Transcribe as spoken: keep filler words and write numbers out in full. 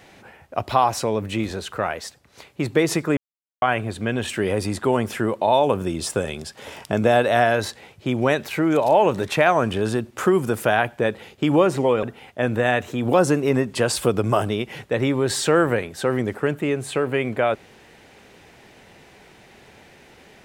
apostle of Jesus Christ. He's basically trying his ministry as he's going through all of these things, and that as he went through all of the challenges, it proved the fact that he was loyal and that he wasn't in it just for the money, that he was serving, serving the Corinthians, serving God.